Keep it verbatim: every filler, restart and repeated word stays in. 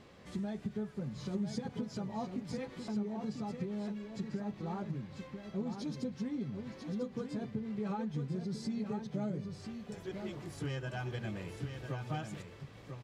to make a difference. So we sat with some architects and we had this idea to create libraries. It was just a dream. And look what's happening behind you. There's a seed that's growing. Two things that I'm going to make. From first